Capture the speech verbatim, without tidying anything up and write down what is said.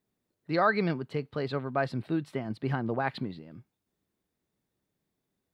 The argument would take place over by some food stands behind the Wax Museum.